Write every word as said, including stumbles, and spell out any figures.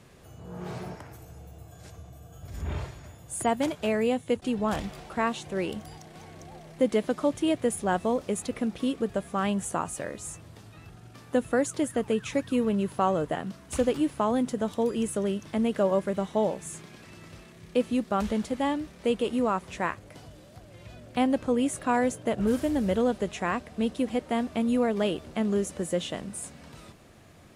seven Area fifty-one, Crash three. The difficulty at this level is to compete with the flying saucers. The first is that they trick you when you follow them, so that you fall into the hole easily and they go over the holes. If you bump into them, they get you off track. And the police cars that move in the middle of the track make you hit them and you are late and lose positions.